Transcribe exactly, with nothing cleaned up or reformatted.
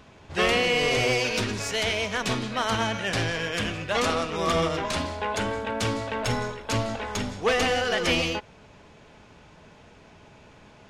They say I'm a modern Don Juan. Well, I ain't